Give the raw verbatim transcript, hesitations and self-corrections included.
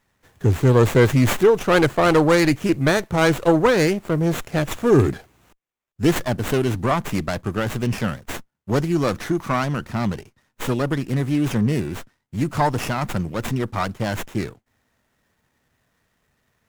Consuelo says he's still trying to find a way to keep magpies away from his cat's food. This episode is brought to you by Progressive Insurance. Whether you love true crime or comedy, celebrity interviews or news, you call the shots on what's in your podcast queue.